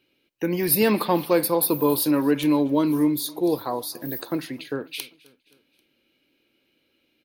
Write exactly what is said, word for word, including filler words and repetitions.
The museum complex also boasts an original one-room schoolhouse and a country church.